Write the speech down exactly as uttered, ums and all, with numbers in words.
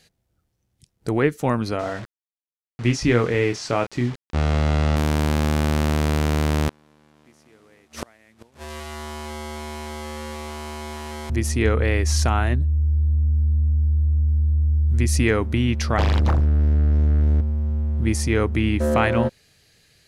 The waveforms are V C O A sawtooth, V C O A triangle, V C O A sine, V C O B triangle, V C O B final,